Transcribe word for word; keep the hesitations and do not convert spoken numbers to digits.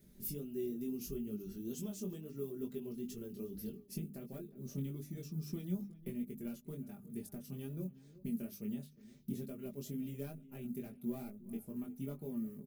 De, de un sueño lúcido. ¿Es más o menos lo, lo que hemos dicho en la introducción? Sí, tal cual. Un sueño lúcido es un sueño en el que te das cuenta de estar soñando mientras sueñas, y eso te abre la posibilidad a interactuar de forma activa con,